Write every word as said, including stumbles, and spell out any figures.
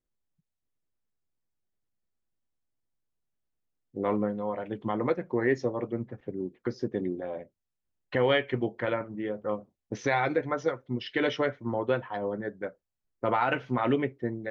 الله ينور عليك، معلوماتك كويسه برضو انت في ال- في قصه الكواكب والكلام ديت. اه بس عندك مثلا في مشكله شويه في موضوع الحيوانات ده. طب عارف معلومه ان